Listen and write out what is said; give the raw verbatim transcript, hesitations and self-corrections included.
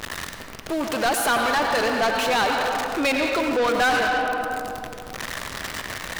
ਭੂਤ ਦਾ ਸਾਹਮਣਾ ਕਰਨ ਦਾ ਖਿਆਲ ਮੈਨੂੰ ਕੰਬਾਉਂਦਾ ਹੈ।